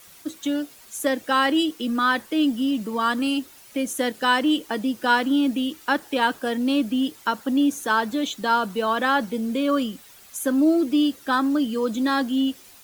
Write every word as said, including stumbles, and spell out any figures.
च सरकारी इमारतें गी डुआने ते सरकारी अधिकारियें दी हत्या करने दी अपनी साजश दा ब्यौरा दिंदे होई समूह दी कम्म योजना गी